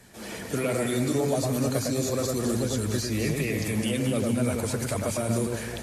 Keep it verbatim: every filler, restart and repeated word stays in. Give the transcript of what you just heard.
Pero la reunión duró más o menos casi dos horas, tuve con el señor presidente, entendiendo algunas de las cosas que están pasando